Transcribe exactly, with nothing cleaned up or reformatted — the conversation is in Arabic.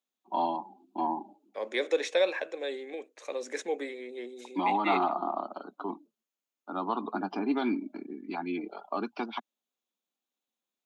آه، آه. هو بيفضل يشتغل لحد ما يموت، خلاص جسمه بي ما هو أنا بينتهي. ك أنا برضه أنا تقريبًا يعني قريت كذا ح